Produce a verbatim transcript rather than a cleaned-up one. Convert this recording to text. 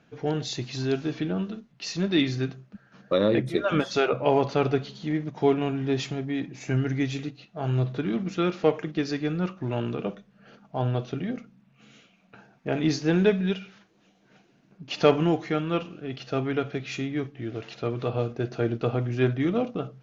iPhone sekizlerde filandı. İkisini de izledim. Bayağı Ya gene yüksekmiş. mesela Avatar'daki gibi bir kolonileşme, bir sömürgecilik anlatılıyor. Bu sefer farklı gezegenler kullanılarak anlatılıyor. Yani izlenilebilir. Kitabını okuyanlar e, kitabıyla pek şeyi yok diyorlar. Kitabı daha detaylı, daha güzel diyorlar da.